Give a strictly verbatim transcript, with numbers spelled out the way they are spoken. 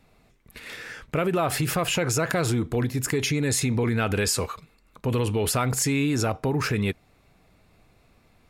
Pravidlá FIFA však zakazujú politické či iné symboly na dresoch. Pod hrozbou sankcií za porušenie